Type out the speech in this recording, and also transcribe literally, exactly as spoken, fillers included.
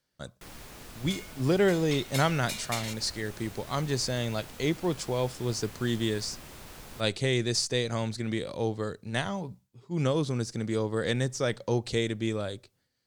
We literally, and I'm not trying to scare people. I'm just saying, like, April twelfth was the previous, like, hey, this stay-at-home is going to be over. Now, who knows when it's going to be over? And it's, like, okay to be, like,